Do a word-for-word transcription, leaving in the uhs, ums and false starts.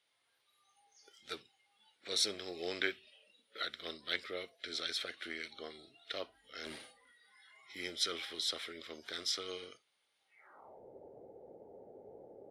the person who owned it had gone bankrupt, his ice factory had gone top, and he himself was suffering from cancer.